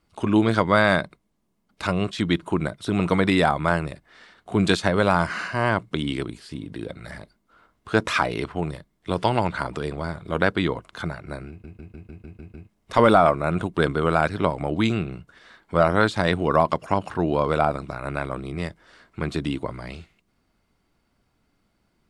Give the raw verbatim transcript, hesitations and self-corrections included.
คุณรู้ไหมครับว่าทั้งชีวิตคุณอะซึ่งมันก็ไม่ได้ยาวมากเนี่ยคุณจะใช้เวลาห้าปีกับอีกสี่เดือนนะฮะเพื่อไถพวกเนี้ยเราต้องลองถามตัวเองว่าเราได้ประโยชน์ขนาดนั้นถ้าเวลาเหล่านั้นถูกเปลี่ยนเป็นเวลาที่หลอกมาวิ่งเวลาที่เราใช้หัวเราะกับครอบครัวเวลาต่างๆนานาเหล่านี้เนี่ยมันจะดีกว่าไหม